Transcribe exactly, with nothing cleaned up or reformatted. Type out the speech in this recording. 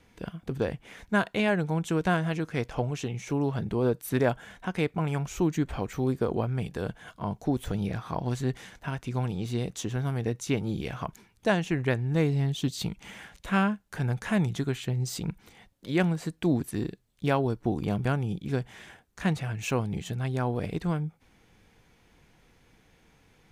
对啊，对不对？那 A I 人工智慧当然它就可以同时你输入很多的资料，它可以帮你用数据跑出一个完美的、呃、库存也好，或是它提供你一些尺寸上面的建议也好。但是人类这件事情，它可能看你这个身形，一样的是肚子腰围不一样，比方你一个看起来很瘦的女生，她腰围、欸、突然